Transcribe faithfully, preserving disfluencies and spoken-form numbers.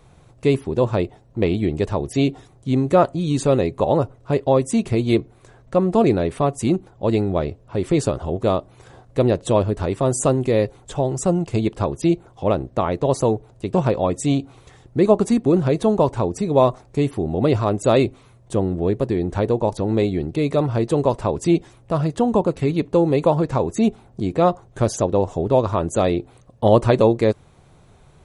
幾乎都係美元嘅投資。嚴格意義上嚟講啊，係外資企業。咁多年嚟發展，我認為係非常好噶。今日再去睇翻新嘅創新企業投資，可能大多數亦都係外資。美國嘅資本喺中國投資嘅話，幾乎冇乜限制，仲會不斷睇到各種美元基金喺中國投資。但係中國嘅企業到美國去投資，而家卻受到好多嘅限制。我睇到嘅